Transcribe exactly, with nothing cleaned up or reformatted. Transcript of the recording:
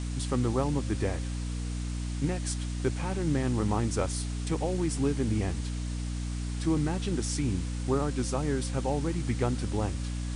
comes from the realm of the dead. Next, the pattern man reminds us to always live in the end. To imagine the scene where our desires have already begun to blend.